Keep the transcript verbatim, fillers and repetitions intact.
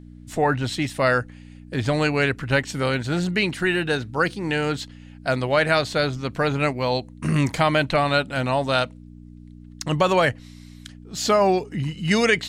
forge a ceasefire is the only way to protect civilians. This is being treated as breaking news, and the White House says the president will comment on it and all that. And by the way, so you would ex-